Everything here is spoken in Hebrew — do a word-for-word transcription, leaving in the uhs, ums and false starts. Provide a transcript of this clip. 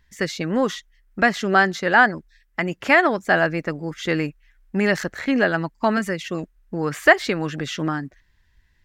עושה שימוש בשומן שלנו. אני כן רוצה להביא את הגוף שלי מלכתחילה למקום הזה שהוא עושה שימוש בשומן.